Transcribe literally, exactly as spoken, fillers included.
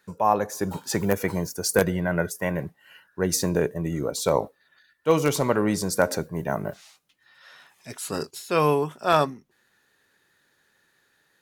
symbolic significance to studying and understanding race in the in the U S. So those are some of the reasons that took me down there. Excellent. So um,